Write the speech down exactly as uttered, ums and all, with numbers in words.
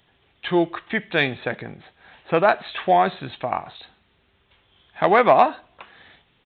took fifteen seconds. So that's twice as fast. However,